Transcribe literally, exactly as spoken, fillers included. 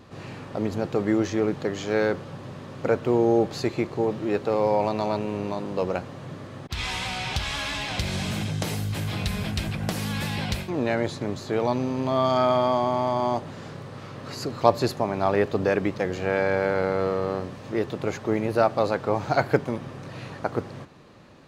A my sme to využili, takže pre tú psychiku je to len a len dobré. Nemyslím si, len uh, chlapci spomínali, je to derby, takže je to trošku iný zápas ako, ako, ten, ako